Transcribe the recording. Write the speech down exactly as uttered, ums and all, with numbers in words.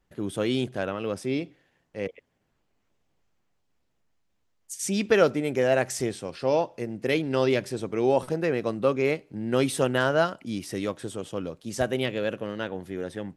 que uso Instagram, algo así. Eh, sí, pero tienen que dar acceso. Yo entré y no di acceso, pero hubo gente que me contó que no hizo nada y se dio acceso solo. Quizá tenía que ver con una configuración